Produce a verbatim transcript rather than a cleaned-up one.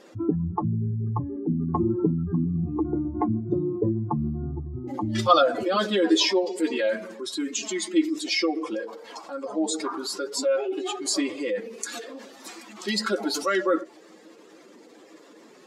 Hello, the idea of this short video was to introduce people to Short Clip and the horse clippers that, uh, that you can see here. These clippers are very, very